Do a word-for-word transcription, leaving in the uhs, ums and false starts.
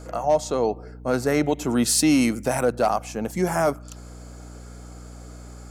also is able to receive that adoption. If you have